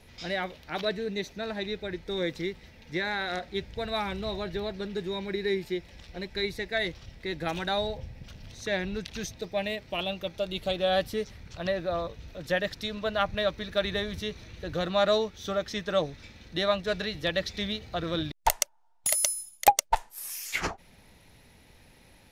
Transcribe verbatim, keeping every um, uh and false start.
અને આ બાજુ નેશનલ હાઈવે પડતો હોય છે, જ્યાં એક પણ વાહનનો અવર જવર બંધ જોવા મળી રહી છે અને કહી શકાય કે ગામડાઓ શહેરનું ચુસ્તપણે પાલન કરતા દેખાઈ રહ્યા છે. અને ઝેડએક્સ ટીમ પણ આપણે અપીલ કરી રહ્યું છે કે ઘરમાં રહો, સુરક્ષિત રહો. દેવાંગ ચૌધરી, ઝેડએક્સ ટીવી, અરવલ્લી.